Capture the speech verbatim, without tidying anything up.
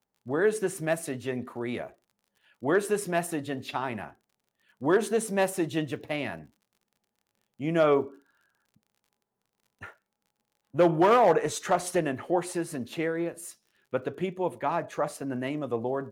Where's this message in Korea? Where's this message in China? Where's this message in Japan? You know, the world is trusting in horses and chariots, but the people of God trust in the name of the Lord